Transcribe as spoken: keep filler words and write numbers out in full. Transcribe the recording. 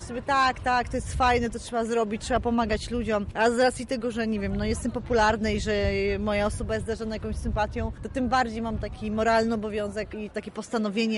Sobie tak, tak, to jest fajne, to trzeba zrobić, trzeba pomagać ludziom, a z racji tego, że nie wiem, no jestem popularna i że moja osoba jest zdarzona jakąś sympatią, to tym bardziej mam taki moralny obowiązek i takie postanowienie,